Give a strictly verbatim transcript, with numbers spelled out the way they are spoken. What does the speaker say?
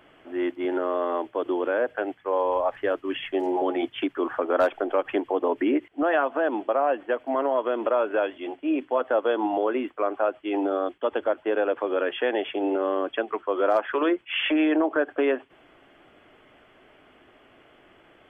din uh, pădure pentru a fi aduși în municipiul Făgăraș, pentru a fi împodobiți. Noi avem brazi, acum nu avem brazi argintii, poate avem molizi plantați în uh, toate cartierele făgărășene și în uh, centrul Făgărașului și nu cred că este